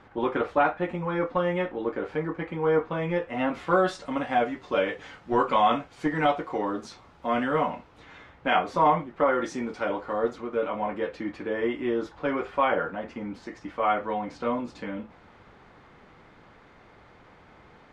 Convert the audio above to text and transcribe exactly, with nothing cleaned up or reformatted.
We'll look at a flat picking way of playing it, we'll look at a finger picking way of playing it, and first I'm going to have you play, work on figuring out the chords on your own. Now, the song, you've probably already seen the title cards, that I want to get to today is Play with Fire, nineteen sixty-five Rolling Stones tune.